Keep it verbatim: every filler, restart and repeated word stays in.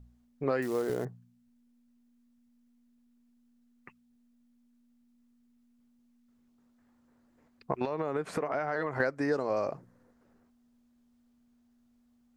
ايوه ايوه. والله انا نفسي اروح اي حاجه من الحاجات دي. انا